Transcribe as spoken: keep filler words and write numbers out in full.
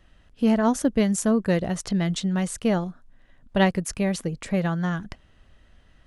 He had also been so good as to mention my skill, but I could scarcely trade on that.